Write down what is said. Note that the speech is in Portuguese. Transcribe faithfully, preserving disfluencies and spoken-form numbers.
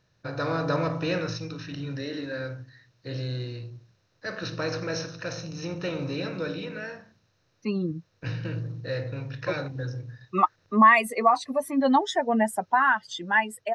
Dá uma, dá uma pena, assim, do filhinho dele, né? Ele... É, porque os pais começam a ficar se desentendendo ali, né? Sim. É complicado mesmo. Mas eu acho que você ainda não chegou nessa parte, mas